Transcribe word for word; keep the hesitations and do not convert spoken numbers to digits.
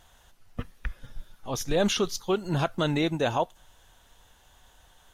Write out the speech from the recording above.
Aus Lärmschutzgründen hat man neben der Haupt